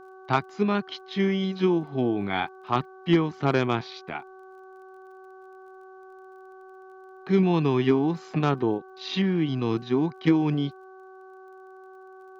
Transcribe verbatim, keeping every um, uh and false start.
竜巻注意情報が発表されました。雲の様子など周囲の状況に